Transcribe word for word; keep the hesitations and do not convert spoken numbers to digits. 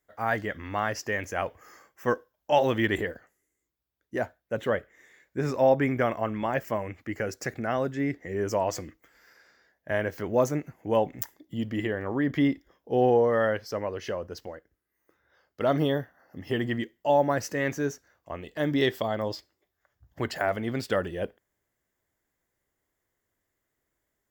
I get my stance out for all of you to hear. Yeah, that's right. This is all being done on my phone because technology is awesome. And if it wasn't, well, you'd be hearing a repeat or some other show at this point. But I'm here. I'm here to give you all my stances on the N B A Finals, which haven't even started yet.